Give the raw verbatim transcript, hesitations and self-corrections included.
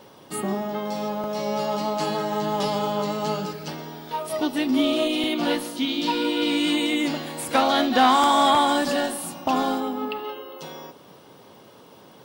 З подземнім листів, з календаря спав.